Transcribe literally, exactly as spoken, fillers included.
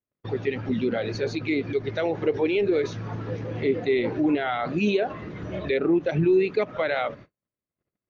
cuestiones culturales. Así que lo que estamos proponiendo es este, una guía de rutas lúdicas para